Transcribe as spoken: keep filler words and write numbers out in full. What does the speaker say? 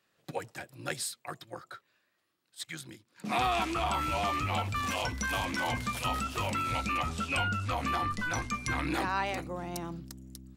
Boy, that nice artwork. Excuse me. Nom nom nom nom nom nom nom nom nom nom nom nom nom nom. Diagram.